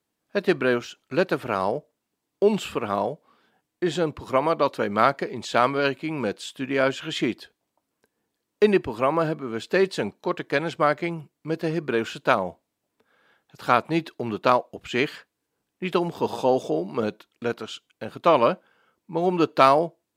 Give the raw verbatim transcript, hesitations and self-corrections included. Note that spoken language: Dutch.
Het Hebreeuws letterverhaal, Ons Verhaal, is een programma dat wij maken in samenwerking met Studiehuis Geschied. In dit programma hebben we steeds een korte kennismaking met de Hebreeuwse taal. Het gaat niet om de taal op zich, niet om gegoochel met letters en getallen, maar om de taal